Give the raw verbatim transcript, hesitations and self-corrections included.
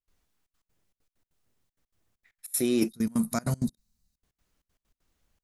Sí, estuvimos en paro un